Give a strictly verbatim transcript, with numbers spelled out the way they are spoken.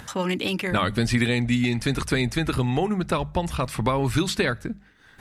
gewoon in één keer... Nou, ik wens iedereen die in twintig tweeëntwintig een monumentaal pand gaat verbouwen veel sterkte.